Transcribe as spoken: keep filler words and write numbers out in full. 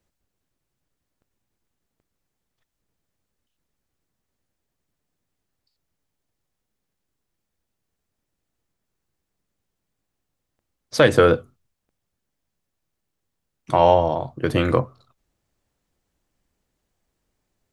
赛车的。哦，有听过。